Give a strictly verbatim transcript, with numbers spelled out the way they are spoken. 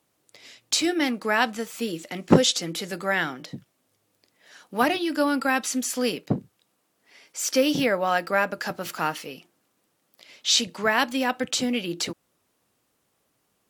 Two men grabbed the thief and pushed him to the ground. "Why don't you go and grab some sleep?" "Stay here while I grab a cup of coffee." She grabbed the opportunity to